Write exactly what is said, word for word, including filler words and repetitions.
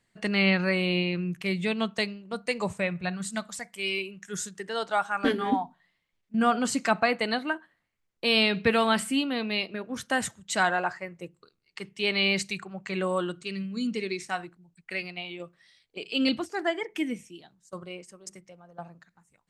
tener eh, que yo no, ten- no tengo fe, en plan, no es una cosa que incluso intentando trabajarla Ujú. no, no, no soy capaz de tenerla, eh, pero aún así me, me- me gusta escuchar a la gente que tiene esto y como que lo, lo tienen muy interiorizado y como que creen en ello. Eh, en el podcast de ayer, ¿qué decían sobre, sobre este tema de la reencarnación?